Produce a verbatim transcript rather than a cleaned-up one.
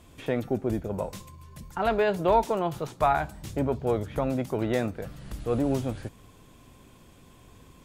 sem cupo de trabalho. Além disso, dó com nossa S P A R e a produção de corrente, onde usam